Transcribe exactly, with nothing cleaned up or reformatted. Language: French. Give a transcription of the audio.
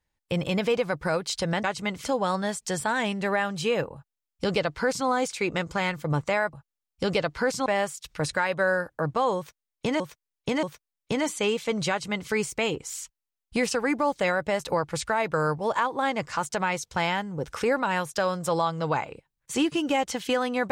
An innovative approach to mental judgmental wellness designed around you. You'll get a personalized treatment plan from a therapist. You'll get a personalized prescriber or both in a, in a, in a safe and judgment-free space. Your Cerebral therapist or prescriber will outline a customized plan with clear milestones along the way, so you can get to feeling your best.